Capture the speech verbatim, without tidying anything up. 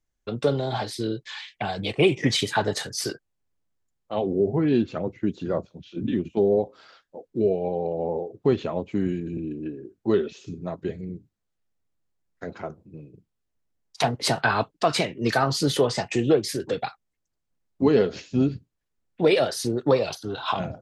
伦敦呢，还是呃也可以去其他的城市？啊，我会想要去其他城市，例如说，我会想要去威尔士那边看看。嗯，想想啊，抱歉，你刚刚是说想去瑞士对吧？威尔斯，威尔斯，威尔斯，好，嗯